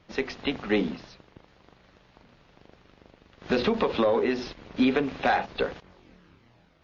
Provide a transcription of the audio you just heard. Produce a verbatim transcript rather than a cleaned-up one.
six degrees. The superflow is even faster.